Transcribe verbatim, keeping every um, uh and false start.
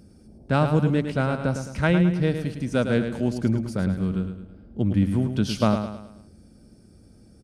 Da wurde mir klar, dass kein Käfig dieser Welt groß genug sein würde, um die Wut des Schwarzen